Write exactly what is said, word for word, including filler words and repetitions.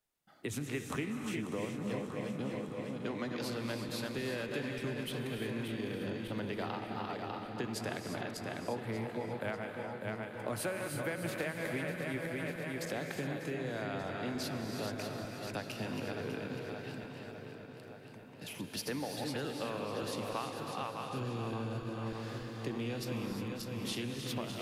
Jeg synes lidt primitivt også. Jo, jo, jo, men altså, man, det er den klub, som kan vinde, i, når man ligger ar. Det er den stærke mand. Stærke. Okay, ja, ja. Og så hvad med stærk kvinde? Stærk kvinde, det er en, som der, der kan øh, bestemme over sig selv og sige fra. Øh, det er mere sådan en sjældent, tror jeg.